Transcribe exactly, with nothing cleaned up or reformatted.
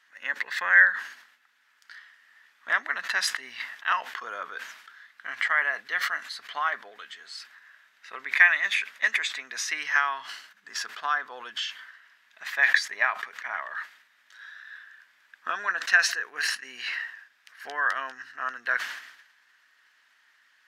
the amplifier. Well, I'm going to test the output of it. I'm going to try it at different supply voltages. So it'll be kind of inter interesting to see how the supply voltage affects the output power. Well, I'm going to test it with the four ohm non-inductive